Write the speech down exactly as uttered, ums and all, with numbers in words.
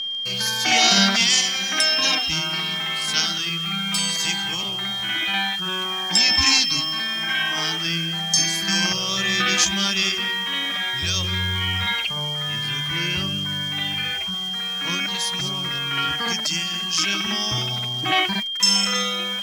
Листьями написанных стихов, непридуманных историй, лишь морей лед не заклюет. Он не сможет, где же море?